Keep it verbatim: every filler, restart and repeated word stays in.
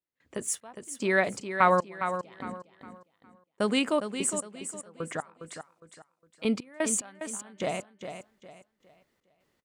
that swept that steer it into power, power, power, power. The legal, the legal, the legal were dropped. Indira's son, Sanjay,